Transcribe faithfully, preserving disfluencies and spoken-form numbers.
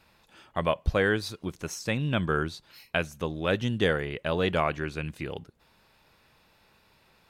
are about players with the same numbers as the legendary L A Dodgers infield.